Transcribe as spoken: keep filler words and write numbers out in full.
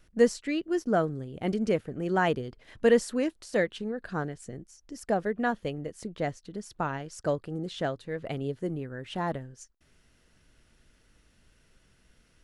The street was lonely and indifferently lighted, but a swift searching reconnaissance discovered nothing that suggested a spy skulking in the shelter of any of the nearer shadows.